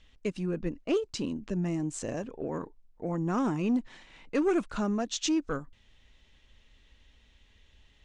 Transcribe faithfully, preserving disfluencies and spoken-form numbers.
If you had been eighteen, the man said, or, or nine, it would have come much cheaper.